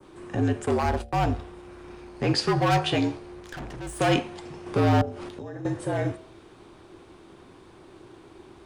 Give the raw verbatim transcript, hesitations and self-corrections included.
and it's a lot of fun. Thanks for watching. Come to the site. The ornaments are